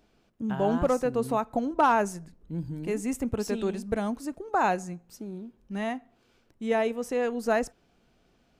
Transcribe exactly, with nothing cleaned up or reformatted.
Um ah, bom protetor sim. solar com base. Uhum. Porque existem protetores sim. brancos e com base. Sim. Né? E aí você usar esse